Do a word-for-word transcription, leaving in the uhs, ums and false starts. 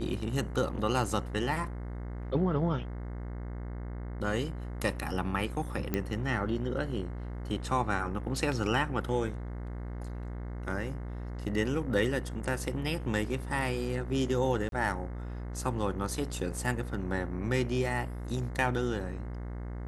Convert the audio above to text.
hiện tượng đó là giật với lag. Đúng rồi, đúng rồi. Đấy, kể cả là máy có khỏe đến thế nào đi nữa thì thì cho vào nó cũng sẽ giật lag mà thôi. Đấy, thì đến lúc đấy là chúng ta sẽ nét mấy cái file video đấy vào, xong rồi nó sẽ chuyển sang cái phần mềm Media Encoder đấy.